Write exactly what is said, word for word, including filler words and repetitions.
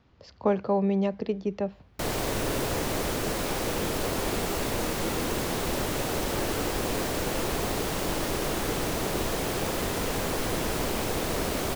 сколько у меня кредитов